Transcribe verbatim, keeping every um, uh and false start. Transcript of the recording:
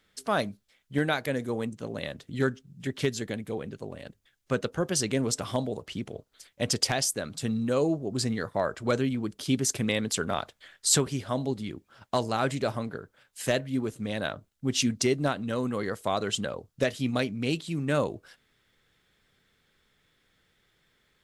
it's fine. You're not going to go into the land. Your, your kids are going to go into the land. But the purpose, again, was to humble the people and to test them, to know what was in your heart, whether you would keep his commandments or not. So he humbled you, allowed you to hunger, fed you with manna, which you did not know nor your fathers know, that he might make you know